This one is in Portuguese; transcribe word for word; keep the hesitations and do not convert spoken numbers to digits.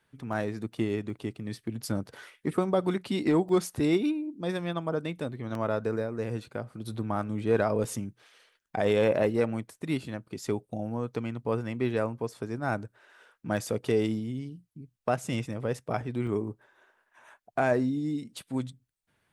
muito mais do que, do que aqui no Espírito Santo. E foi um bagulho que eu gostei, mas a minha namorada nem tanto, que minha namorada ela é alérgica a frutos do mar no geral, assim. Aí é, aí é muito triste, né? Porque se eu como, eu também não posso nem beijar ela, não posso fazer nada. Mas só que aí, paciência, né? Faz parte do jogo. Aí, tipo,